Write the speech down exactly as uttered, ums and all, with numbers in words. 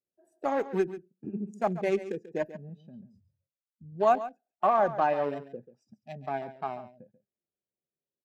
Start with some basic definitions. What are bioethics and biopolitics?